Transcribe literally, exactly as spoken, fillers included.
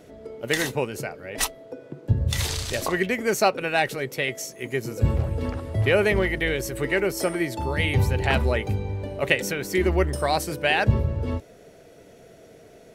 I think we can pull this out, right? Yeah, so we can dig this up and it actually takes, it gives us a point. The other thing we can do is if we go to some of these graves that have like, okay, so see the wooden cross is bad?